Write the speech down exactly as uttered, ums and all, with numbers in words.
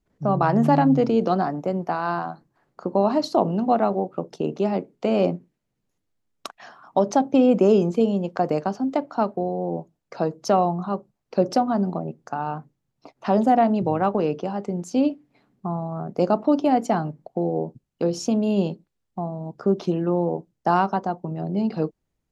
그래서 많은 음, 사람들이 넌 안 된다. 그거 할 수 없는 거라고 그렇게 얘기할 때 어차피 내 인생이니까 내가 선택하고 결정하고 결정하는 거니까 다른 사람이 음, 뭐라고 얘기하든지 어, 내가 포기하지 않고 열심히 어, 그 길로 나아가다 보면은 결국